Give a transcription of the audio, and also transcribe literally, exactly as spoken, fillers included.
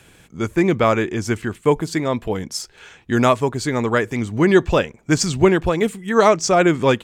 The thing about it is if you're focusing on points, you're not focusing on the right things when you're playing. This is when you're playing. If you're outside of like